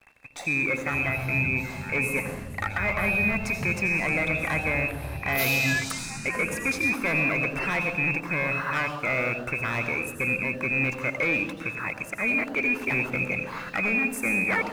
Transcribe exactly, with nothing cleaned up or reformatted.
to find out from you is, are, are you not getting a lot of other, um, especially from uh, the private medical health uh, providers, the, uh, the medical aid providers, are you not getting feedback from them? Are they not saying that